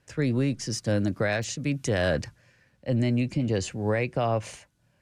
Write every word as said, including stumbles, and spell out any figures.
three weeks is done, the grass should be dead. And then you can just rake off